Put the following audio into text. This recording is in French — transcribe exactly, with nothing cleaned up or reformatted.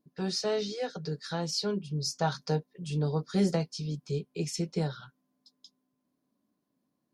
Il peut s'agir de création d'une start-up, d'une reprise d'activité, et cetera.